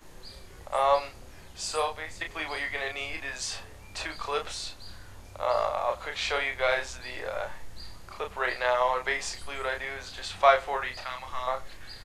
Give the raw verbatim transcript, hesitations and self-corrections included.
Um, so basically what you're going to need is two clips. Uh, I'll quick show you guys the uh, clip right now, and basically what I do is just five forty Tomahawk